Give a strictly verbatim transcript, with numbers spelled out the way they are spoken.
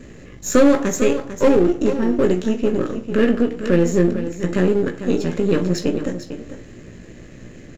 So I said, oh, if I were to give him a very good present, I tell him, hey, I think he almost fainted.